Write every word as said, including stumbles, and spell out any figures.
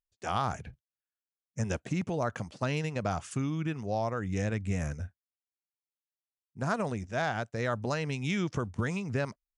died. And the people are complaining about food and water yet again. Not only that, they are blaming you for bringing them